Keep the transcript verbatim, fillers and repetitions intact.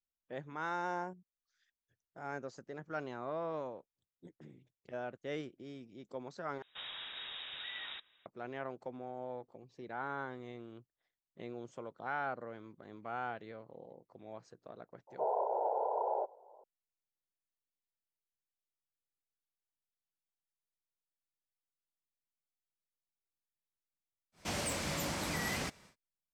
Es más, ah, entonces tienes planeado quedarte ahí. ¿Y, y cómo se van a planear? ¿Cómo, cómo se irán en, en un solo carro, en, en varios, o cómo va a ser toda la cuestión?